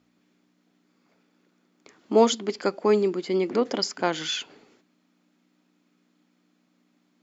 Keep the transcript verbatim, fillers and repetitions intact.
может быть какой нибудь анекдот расскажешь